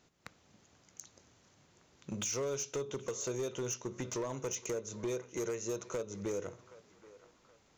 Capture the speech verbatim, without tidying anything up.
джой что ты посоветуешь купить лампочки от сбер и розетка от сбера